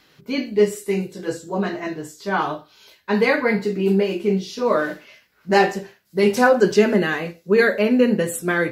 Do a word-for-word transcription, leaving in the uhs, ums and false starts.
did this thing to this woman and this child, and they're going to be making sure that they tell the Gemini, we are ending this marriage